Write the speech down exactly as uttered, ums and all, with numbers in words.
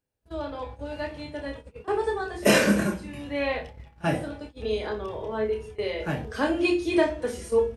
あの声掛けいただいた時、たまたま私が途中で、はい、その時にあのお会いできて、はい、感激だったし、そっ